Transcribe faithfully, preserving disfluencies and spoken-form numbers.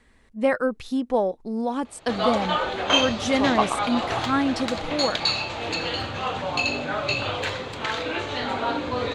There are people, lots of them, who are generous and kind to the poor.